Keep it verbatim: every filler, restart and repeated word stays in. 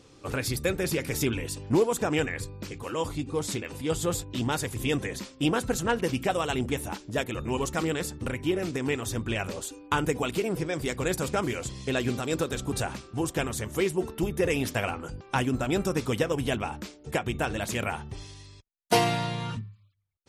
Resistentes y accesibles, nuevos camiones, ecológicos, silenciosos y más eficientes, y más personal dedicado a la limpieza, ya que los nuevos camiones requieren de menos empleados. Ante cualquier incidencia con estos cambios, el Ayuntamiento te escucha. Búscanos en Facebook, Twitter e Instagram. Ayuntamiento de Collado Villalba, capital de la Sierra.